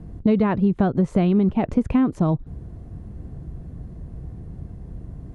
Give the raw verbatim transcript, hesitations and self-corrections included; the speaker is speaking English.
No doubt he felt the same and kept his counsel.